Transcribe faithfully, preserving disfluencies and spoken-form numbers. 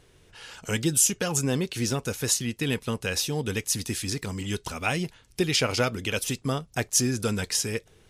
Un guide super dynamique visant à faciliter l'implantation de l'activité physique en milieu de travail, téléchargeable gratuitement, Actiz donne accès